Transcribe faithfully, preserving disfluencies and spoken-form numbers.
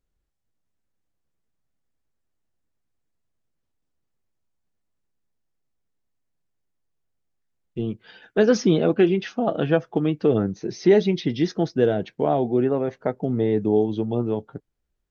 Sim. Mas assim, é o que a gente fala, já comentou antes. Se a gente desconsiderar, tipo, ah, o gorila vai ficar com medo, ou os humanos vão ficar